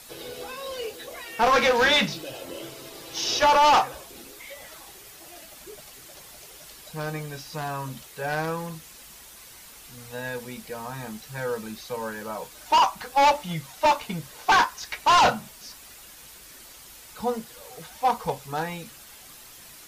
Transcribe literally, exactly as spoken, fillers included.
Holy crap! How do I get rid? Shut up! Turning the sound down. There we go. I am terribly sorry about. Fuck off, you fucking fat cunt! Con. Oh, fuck off, mate.